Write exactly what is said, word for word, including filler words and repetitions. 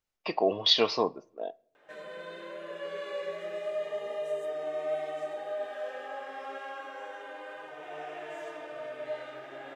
結構面白そうですね。